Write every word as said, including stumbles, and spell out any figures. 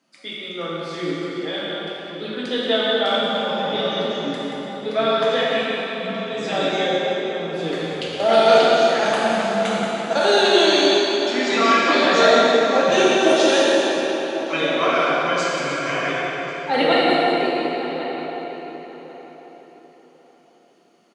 Speaking on zoos, yeah, we could just go about about checking this idea of speaking on zoo. Tuesday night, a big question. I have a question, okay?